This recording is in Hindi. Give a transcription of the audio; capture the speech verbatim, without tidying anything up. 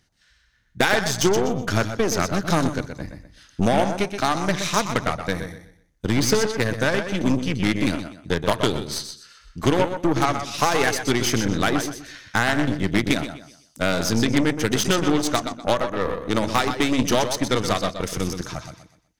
डैड्स जो घर पे ज्यादा काम करते हैं, मॉम के काम में हाथ बटाते हैं, रिसर्च कहता है कि उनकी बेटियां, their daughters, grow up to have high aspiration in life, and ये बेटियां जिंदगी में ट्रेडिशनल रोल्स का और you know high paying jobs की तरफ ज्यादा प्रेफरेंस दिखाती हैं।